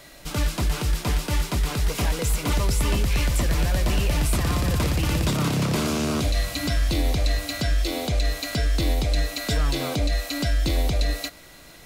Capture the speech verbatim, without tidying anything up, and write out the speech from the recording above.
If I listen closely to the melody and sound of the beating drum. Drum.